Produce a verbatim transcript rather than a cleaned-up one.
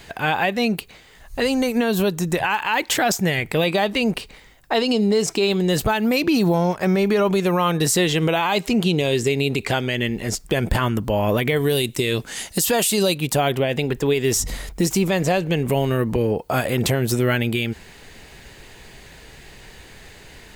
Uh, I think I think Nick knows what to do. I, I trust Nick. Like, I think I think in this game, in this spot, maybe he won't, and maybe it'll be the wrong decision, but I think he knows they need to come in and, and, and pound the ball. Like, I really do. Especially like you talked about, I think with the way this, this defense has been vulnerable uh, in terms of the running game.